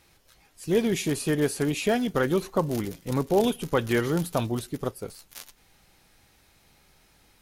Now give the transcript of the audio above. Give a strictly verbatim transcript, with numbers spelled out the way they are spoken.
Следующая серия совещаний пройдет в Кабуле, и мы полностью поддерживаем Стамбульский процесс.